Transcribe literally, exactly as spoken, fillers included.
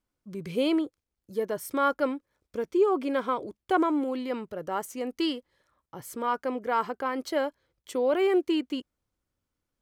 बिभेमि यत् अस्माकं प्रतियोगिनः उत्तमं मूल्यं प्रदास्यन्ति, अस्माकं ग्राहकान् च चोरयन्तीति।